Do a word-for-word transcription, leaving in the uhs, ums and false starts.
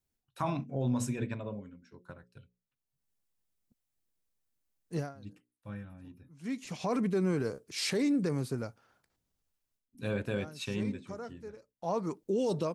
Tam olması gereken adam oynamış o karakteri. Yani Rick bayağı iyiydi. Rick harbiden öyle. Shane de mesela. Evet evet, Yani şeyin de Shane çok iyiydi. karakteri abi, o adam